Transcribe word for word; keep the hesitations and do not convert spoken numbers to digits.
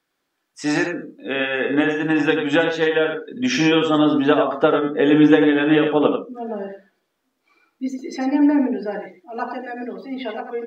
Sizin e, nezdinizde güzel şeyler düşünüyorsanız bize aktarın, elimizden geleni yapalım. Vallahi. Biz senden memnunuz Ali. Allah'tan memnun olsun. İnşallah